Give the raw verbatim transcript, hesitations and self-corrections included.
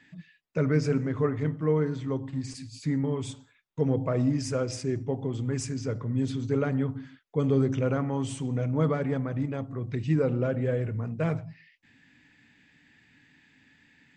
Tal vez el mejor ejemplo es lo que hicimos como país hace pocos meses, a comienzos del año, cuando declaramos una nueva área marina protegida, el área Hermandad.